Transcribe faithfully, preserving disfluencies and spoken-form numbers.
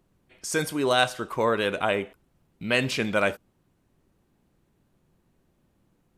Since we last recorded, I mentioned that I